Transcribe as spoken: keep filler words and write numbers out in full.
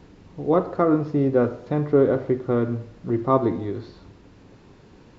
what currency does Central African Republic use